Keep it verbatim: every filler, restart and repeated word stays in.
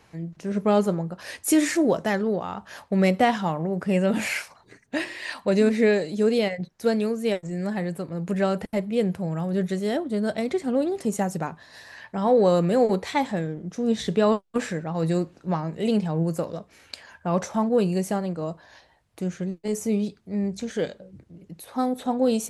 嗯，就是不知道怎么搞。其实是我带路啊，我没带好路，可以这么说。我就是有点钻牛子眼睛了，还是怎么的，不知道太变通，然后我就直接，我觉得，哎，这条路应该可以下去吧。然后我没有太很注意时标识，然后我就往另一条路走了，然后穿过一个像那个，就是类似于，嗯，就是穿穿过一些。